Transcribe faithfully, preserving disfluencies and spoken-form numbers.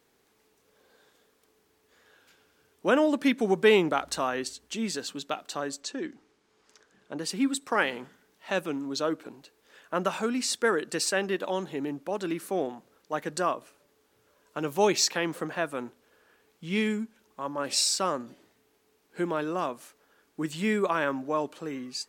When all the people were being baptized, Jesus was baptized too. And as he was praying, heaven was opened, and the Holy Spirit descended on him in bodily form, like a dove. And a voice came from heaven, "You are my Son, whom I love. With you I am well pleased."